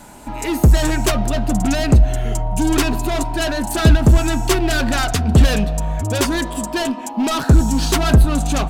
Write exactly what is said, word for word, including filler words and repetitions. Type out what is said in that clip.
Ist der hinterbrennte blind? Du lebst doch deine Zeile von dem Kindergartenkind. Was willst du denn machen, du Schwanzlutscher?